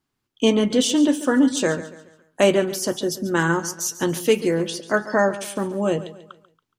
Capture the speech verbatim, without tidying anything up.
In addition to furniture, items such as masks and figures are carved from wood.